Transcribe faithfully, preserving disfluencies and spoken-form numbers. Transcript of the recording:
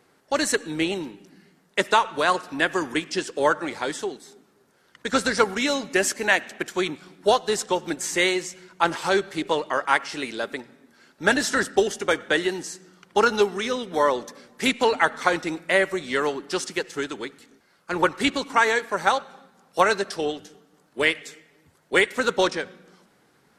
What does it mean if that wealth never reaches ordinary households? Because there's a real disconnect between what this government says and how people are actually living. Ministers boast about billions, but in the real world, people are counting every euro just to get through the week. And when people cry out for help, what are they told? Wait. Wait for the budget.